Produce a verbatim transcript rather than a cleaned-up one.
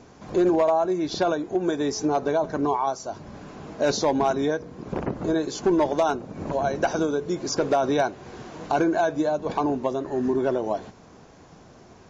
in walaalihii shalay u midaysnaa dagaalka noocaas ah ee Soomaaliyeed inay isku noqdaan oo ay dhaxdooda dhiig iska daadiyaan arrin aad iyo aad u xanuun badan oo murugo leh waay